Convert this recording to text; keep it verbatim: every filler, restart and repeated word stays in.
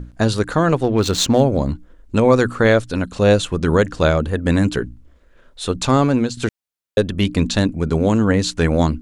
As the carnival was a small one, no other craft in a class with the Red Cloud had been entered, so Tom and Mister had to be content with the one race they won.